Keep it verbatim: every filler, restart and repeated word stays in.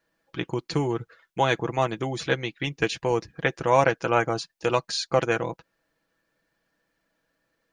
Couture - moegurmaanide uus lemmik vintage pood, retro Aarete laegas, deluxe garderoob.